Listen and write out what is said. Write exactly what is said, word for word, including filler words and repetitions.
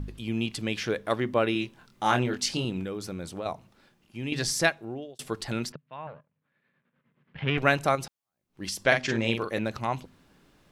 you need to make sure that everybody on your team knows them as well. You need to set rules for tenants to follow. Pay rent on time. Respect your neighbor and the complex.